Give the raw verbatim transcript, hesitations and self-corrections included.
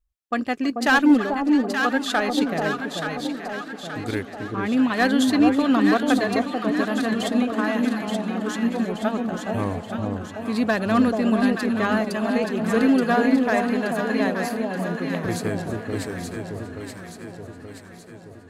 पण त्यातली चार मुलं परत शाळेत शिकायला. ग्रेट. आणि माझ्या दृष्टीने तो नंबर कदाचित इतरांच्या दृष्टीने काय आहे माझ्या दृष्टीने तो मोठा होता. हो, हो. ती जी बॅकग्राऊंड होती मुलांची त्या ह्याच्यामध्ये एक जरी मुलगा शाळेत गेला असला तरी आय वॉज प्रिसाइजली प्रिसाइजली